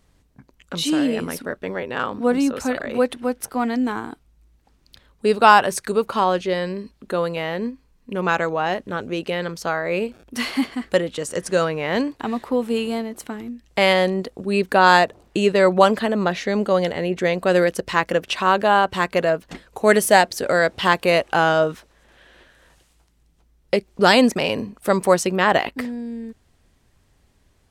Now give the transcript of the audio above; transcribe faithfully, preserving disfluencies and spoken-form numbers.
I'm Jeez. sorry. I'm like burping right now. What I'm do you so put? What What's going in that? We've got a scoop of collagen going in, no matter what. Not vegan. I'm sorry, but it just it's going in. I'm a cool vegan. It's fine. And we've got either one kind of mushroom going in any drink, whether it's a packet of chaga, a packet of cordyceps, or a packet of lion's mane from Four Sigmatic. Mm.